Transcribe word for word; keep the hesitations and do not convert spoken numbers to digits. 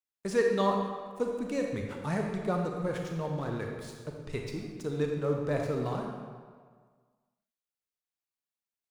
Is it not, for, forgive me, I have begun the question on my lips, a pity to live no better life?